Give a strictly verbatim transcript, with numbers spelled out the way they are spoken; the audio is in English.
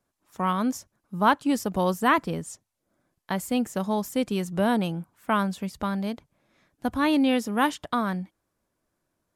Franz, what do you suppose that is? I think the whole city is burning, Franz responded. The pioneers rushed on.